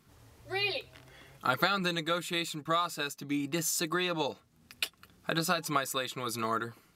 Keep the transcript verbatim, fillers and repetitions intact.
Really? I found the negotiation process to be disagreeable. I decided some isolation was in order.